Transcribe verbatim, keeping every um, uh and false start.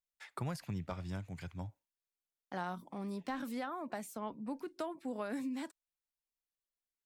Comment est-ce qu'on y parvient concrètement ? Alors, on y parvient en passant beaucoup de temps pour euh, mettre